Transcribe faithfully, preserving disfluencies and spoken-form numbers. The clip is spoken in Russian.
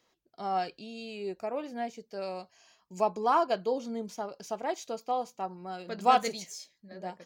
А, И король, значит, э, во благо должен им со- соврать, что осталось там э, двадцать, Подбодрить. Да, да, да,